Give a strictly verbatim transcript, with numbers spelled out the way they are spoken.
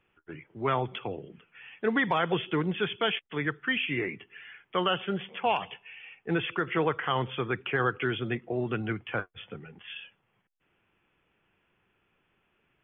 well told. And we Bible students especially appreciate the lessons taught in the scriptural accounts of the characters in the Old and New Testaments.